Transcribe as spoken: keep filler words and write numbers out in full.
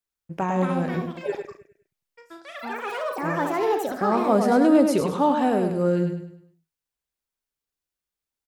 八月份，然后好像六月九号，然后好像六月九号还有一个